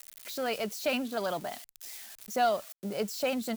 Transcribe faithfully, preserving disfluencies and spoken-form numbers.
Actually, it's changed a little bit. So it's changed in